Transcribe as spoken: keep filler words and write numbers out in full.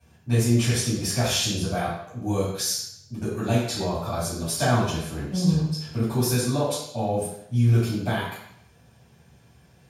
there's interesting discussions about works that relate to archives and nostalgia, for instance. Mm-hmm. But of course, there's a lot of you looking back